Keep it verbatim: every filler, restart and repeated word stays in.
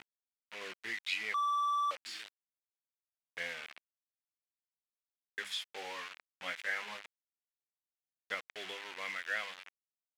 or big G M and gifts for my family. Got pulled over by my grandma.